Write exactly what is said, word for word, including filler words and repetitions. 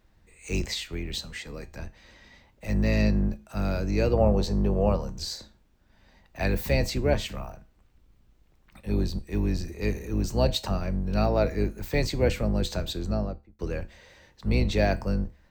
eighth Street or some shit like that. And then uh, the other one was in New Orleans at a fancy restaurant. It was it was it, it was lunchtime. Not a lot. Of, a fancy restaurant lunchtime, so there's not a lot of people there. It's me and Jacqueline,